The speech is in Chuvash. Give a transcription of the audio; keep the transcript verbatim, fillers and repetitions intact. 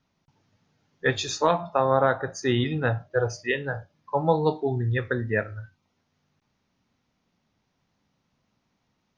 Вячеслав тавара кӗтсе илнӗ, тӗрӗсленӗ, кӑмӑллӑ пулнине пӗлтернӗ.